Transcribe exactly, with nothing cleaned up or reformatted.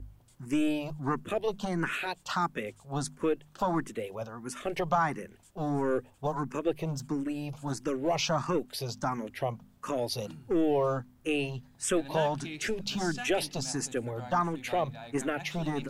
The Republican hot topic was put forward today, whether it was Hunter Biden or what Republicans believe was the Russia hoax, as Donald Trump calls it, or a so-called two-tiered justice system where Donald Trump is not treated